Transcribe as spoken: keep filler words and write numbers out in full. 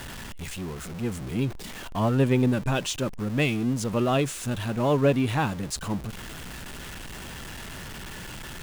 if you will forgive me, are living in the patched-up remains of a life that had already had its compl-